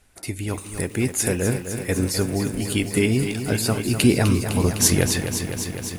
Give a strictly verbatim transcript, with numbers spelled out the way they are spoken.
Aktivierung der B-Zelle werden sowohl I G D als auch I G M produziert.